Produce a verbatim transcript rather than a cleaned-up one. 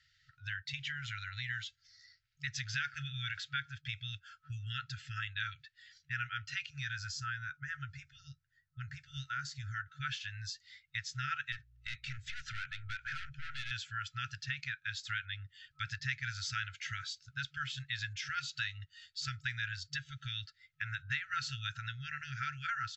their teachers or their leaders. It's exactly what we would expect of people who want to find out. And I'm, I'm taking it as a sign that, man, when people when people ask you hard questions, it's not it, it can feel threatening, but how important it is for us not to take it as threatening, but to take it as a sign of trust. That this person is entrusting something that is difficult and that they wrestle with, and they want to know, how do I wrestle